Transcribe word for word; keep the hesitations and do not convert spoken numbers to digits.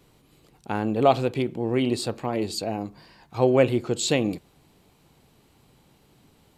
And a lot of the people were really surprised um, how well he could sing.